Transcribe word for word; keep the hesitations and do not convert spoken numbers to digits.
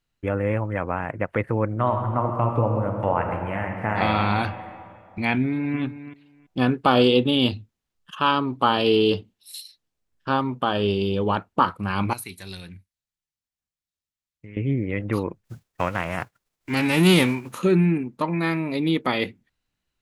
เดียวเลยผมอยากว่าอยากไปโซนนอกนอกนอกตัวเมืองก่อนอย่างเงี้ยใช่อ่างั้นงั้นไปไอ้นี่ข้ามไปข้ามไปวัดปากน้ำภาษีเจริญเฮ้ยพี่มันอยู่แถวไหนอ่ะมันไอ้นี่ขึ้นต้องนั่งไอ้นี่ไป